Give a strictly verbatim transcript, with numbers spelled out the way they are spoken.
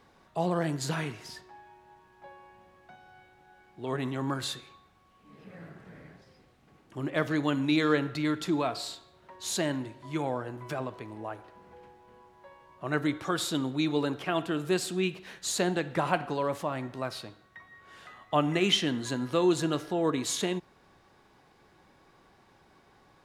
all our anxieties. Lord, in your mercy, on everyone near and dear to us, send your enveloping light. On every person we will encounter this week, send a God-glorifying blessing. On nations and those in authority, send